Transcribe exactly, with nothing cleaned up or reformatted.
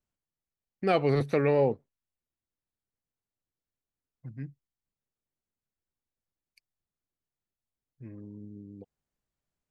No, pues esto luego. Ujú. Mm,